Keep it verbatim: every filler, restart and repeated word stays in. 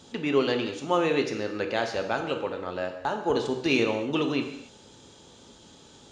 பீரோவில் நீங்கள் சும்மாவே வச்சுன்னு இருந்த கேஷை பேங்க்கில் போட்டனால பேங்க்கோட சொத்து ஏறும், உங்களுக்கும்